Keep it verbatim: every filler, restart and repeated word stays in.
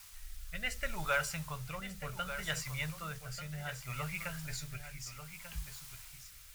En este lugar se encontró un importante yacimiento de estaciones arqueológicas de superficie.